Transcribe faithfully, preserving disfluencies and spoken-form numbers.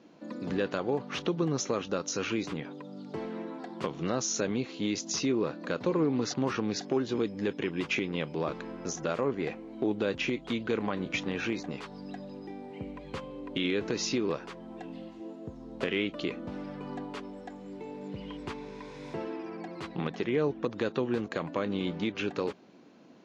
для того, чтобы наслаждаться жизнью. В нас самих есть сила, которую мы сможем использовать для привлечения благ, здоровья, удачи и гармоничной жизни. И это сила рейки. Материал подготовлен компанией Digital